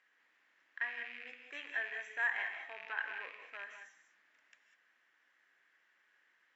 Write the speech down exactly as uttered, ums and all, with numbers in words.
I am meeting Alyssa at Hobart Road first.